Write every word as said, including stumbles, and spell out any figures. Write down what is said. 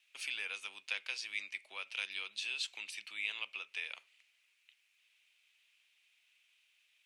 fileres de butaques i vint-i-quatre llotges constituïen la platea.